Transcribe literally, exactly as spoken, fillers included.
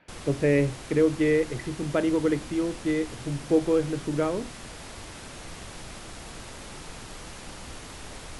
Entonces creo que existe un pánico colectivo que es un poco desmesurado.